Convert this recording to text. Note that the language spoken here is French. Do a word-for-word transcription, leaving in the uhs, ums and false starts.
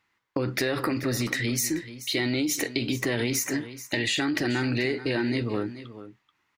Auteure-compositrice, pianiste et guitariste, elle chante en anglais et en hébreu.